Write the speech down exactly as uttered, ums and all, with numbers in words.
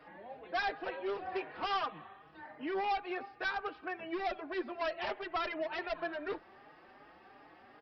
That's what you've become. You are the establishment, and you are the reason why everybody will end up in a new